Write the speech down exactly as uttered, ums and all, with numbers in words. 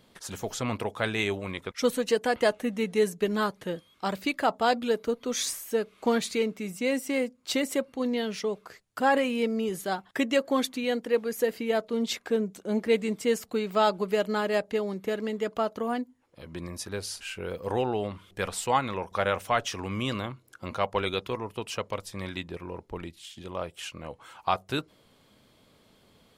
Să le focusăm într-o calee unică. Și o societate atât de dezbinată ar fi capabilă totuși să conștientizeze ce se pune în joc, care e miza, cât de conștient trebuie să fie atunci când încredințezi cuiva guvernarea pe un termen de patru ani? Bineînțeles, și rolul persoanelor care ar face lumină în capul alegătorilor totuși aparține liderilor politici de la Chișinău. Atât